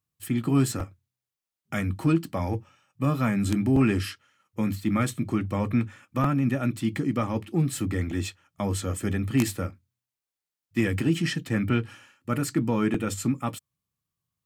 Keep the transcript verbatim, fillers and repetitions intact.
viel größer. Ein Kultbau war rein symbolisch, und die meisten Kultbauten waren in der Antike überhaupt unzugänglich, außer für den Priester. Der griechische Tempel war das Gebäude, das zum Abs